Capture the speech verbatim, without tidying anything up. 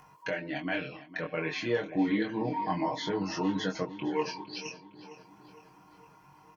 Canyamel, que pareixia acollir-lo amb els seus ulls afectuosos.